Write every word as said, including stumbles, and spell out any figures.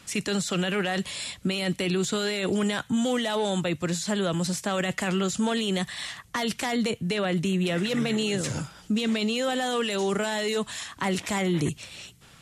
éxito en zona rural mediante el uso de una mula bomba, y por eso saludamos hasta ahora a Carlos Molina, alcalde de Valdivia. Bienvenido, bienvenido a la W Radio, alcalde.